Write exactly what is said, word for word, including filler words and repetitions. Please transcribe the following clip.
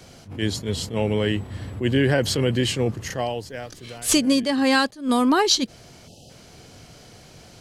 business normally. We do have some additional patrols out today. Sydney'de hayatın normal şekilde